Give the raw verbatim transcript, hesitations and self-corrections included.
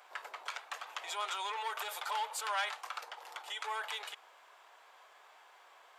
These ones are a little more difficult. It's all right. Keep working. Keep